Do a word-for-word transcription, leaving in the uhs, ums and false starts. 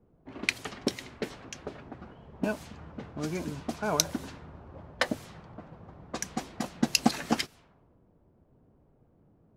Yep, we're getting power.